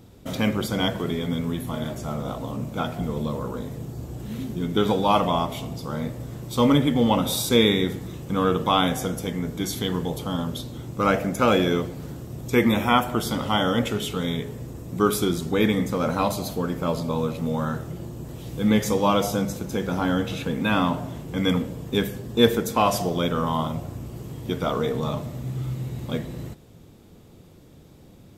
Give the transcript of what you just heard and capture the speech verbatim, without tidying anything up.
ten percent equity and then refinance out of that loan back into a lower rate. You know, there's a lot of options, right? So many people want to save in order to buy instead of taking the disfavorable terms. But I can tell you, taking a half percent higher interest rate versus waiting until that house is forty thousand dollars more, it makes a lot of sense to take the higher interest rate now, and then if, if it's possible later on, get that rate low. Like,